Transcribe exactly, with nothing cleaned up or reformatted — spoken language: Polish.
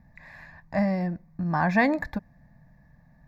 marzeń, które